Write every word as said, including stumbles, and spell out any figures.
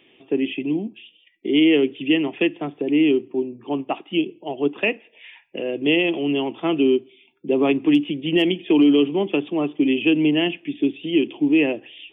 installés chez nous et euh, qui viennent en fait s'installer pour une grande partie en retraite. Euh, mais on est en train de d'avoir une politique dynamique sur le logement de façon à ce que les jeunes ménages puissent aussi euh, trouver euh,